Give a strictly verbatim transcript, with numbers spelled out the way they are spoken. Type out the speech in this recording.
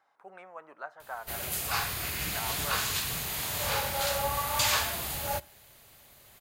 พรุ่งนี้วันหยุดราชการนะ